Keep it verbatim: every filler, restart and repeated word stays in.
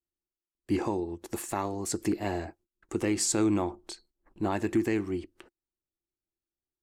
Behold the fowls of the air, for they sow not, neither do they reap,